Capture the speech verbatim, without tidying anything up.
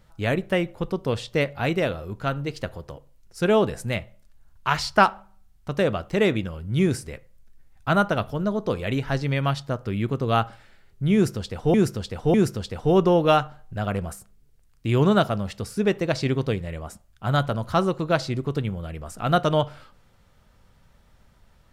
やりたいこととしてアイデアが浮かんできたこと、それをですね、明日、例えばテレビのニュースで、あなたがこんなことをやり始めましたということが、ニュースとして、ニュースとして、ニュースとして報道が流れます。で、世の中の人すべてが知ることになります。あなたの家族が知ることにもなります。あなたの